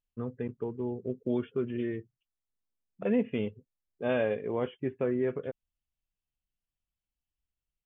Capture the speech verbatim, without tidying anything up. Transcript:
não tem todo o custo de. Mas enfim, é, eu acho que isso aí é,